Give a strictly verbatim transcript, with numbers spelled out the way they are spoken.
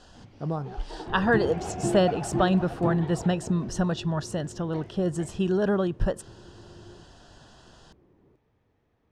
Come on. I heard it said, explained before, and this makes so much more sense to little kids, is he literally puts